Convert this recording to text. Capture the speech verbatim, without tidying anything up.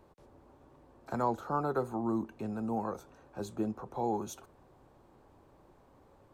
An alternative route in the north has been proposed.